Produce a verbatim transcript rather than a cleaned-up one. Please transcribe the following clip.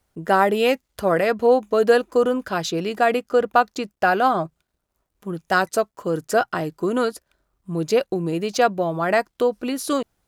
गाडयेंत थोडे भोव बदल करून खाशेली गाडी करपाक चिंत्तालों हांव, पूण ताचो खर्च आयकूनच म्हजे उमेदीच्या बोमाड्याक तोंपली सूय.